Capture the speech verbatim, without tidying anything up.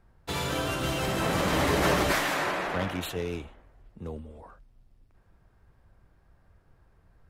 Frankie say no more.